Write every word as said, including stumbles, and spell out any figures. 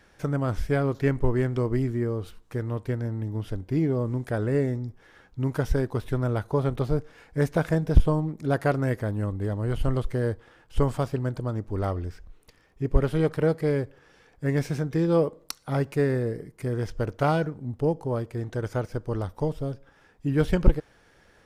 Pasan demasiado tiempo viendo vídeos que no tienen ningún sentido, nunca leen, nunca se cuestionan las cosas. Entonces, esta gente son la carne de cañón, digamos. Ellos son los que son fácilmente manipulables. Y por eso yo creo que en ese sentido hay que, que despertar un poco, hay que interesarse por las cosas. Y yo siempre que